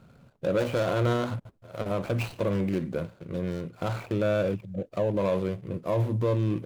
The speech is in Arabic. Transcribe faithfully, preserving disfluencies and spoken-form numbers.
يا باشا انا انا بحب الشطرنج جدا، من احلى ال- اه والله العظيم من افضل